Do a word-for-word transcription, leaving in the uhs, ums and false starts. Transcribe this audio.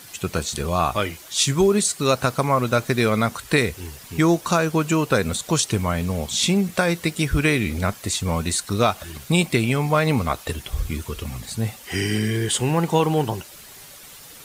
人たちでは、はい、死亡リスクが高まるだけではなくて、うんうん、要介護状態の少し手前の身体的フレイルになってしまうリスクが にてんよんばいにもなっているということなんですね。へえ、そんなに変わるもんなんだ。